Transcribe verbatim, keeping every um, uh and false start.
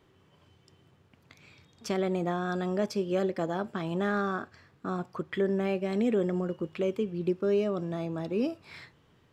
చాలా నిదానంగా చెయ్యాలి కదా. పైన కుట్లు ఉన్నాయి కానీ రెండు మూడు కుట్లు అయితే విడిపోయే ఉన్నాయి. మరి